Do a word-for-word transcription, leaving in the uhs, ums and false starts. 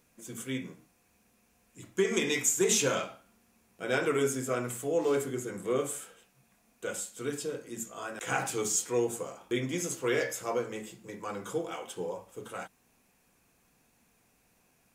zufrieden. Ich bin mir nicht sicher. Ein anderes ist ein vorläufiges Entwurf. Das dritte ist eine Katastrophe. Wegen dieses Projekts habe ich mich mit meinem Co-Autor verkracht.